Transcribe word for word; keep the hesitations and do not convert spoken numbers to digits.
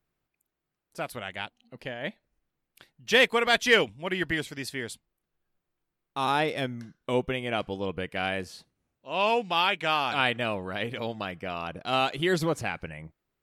So that's what I got. Okay. Jake, what about you? What are your beers for these fears? I am opening it up a little bit, guys. Oh, my God. I know, right? Oh, my God. Uh, here's what's happening.